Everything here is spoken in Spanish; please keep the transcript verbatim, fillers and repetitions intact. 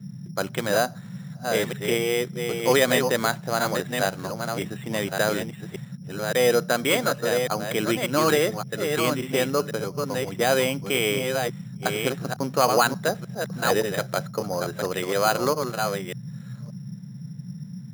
principal que me da es que pues, obviamente más te van a molestar, ¿no? Y eso es inevitable. Pero también, o sea, aunque lo ignores, te lo siguen diciendo, pero como ya ven que hasta cierto punto aguantas, eres capaz como de sobrellevarlo.